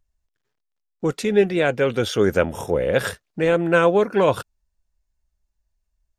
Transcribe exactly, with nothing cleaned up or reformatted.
Wyt ti'n mynd i adael dy swydd am chwech neu am naw o'r gloch?